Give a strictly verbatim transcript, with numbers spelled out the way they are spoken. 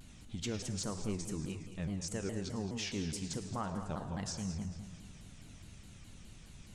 He dressed himself hastily, and instead of his old shoes he took my without my seeing him.